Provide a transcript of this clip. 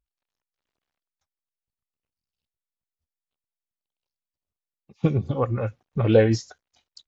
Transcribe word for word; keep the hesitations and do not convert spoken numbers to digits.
No, no, no la he visto.